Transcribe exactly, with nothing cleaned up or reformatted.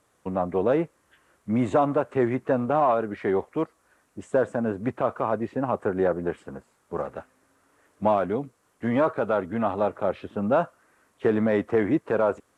Bundan dolayı mizanda tevhidden daha ağır bir şey yoktur. İsterseniz bir takı hadisini hatırlayabilirsiniz burada. Malum dünya kadar günahlar karşısında kelime-i tevhid terazi